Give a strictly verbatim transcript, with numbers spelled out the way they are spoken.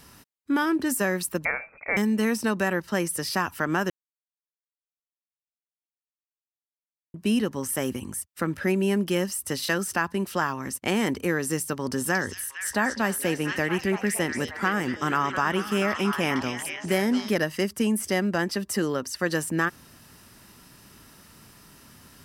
Mom deserves the best, and there's no better place to shop for Mother's unbeatable savings. From premium gifts to show-stopping flowers and irresistible desserts. Start by saving thirty-three percent with Prime on all body care and candles. Then get a fifteen stem bunch of tulips for just nine dollars.